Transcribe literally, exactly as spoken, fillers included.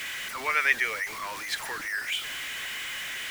What are they doing, all these courtiers?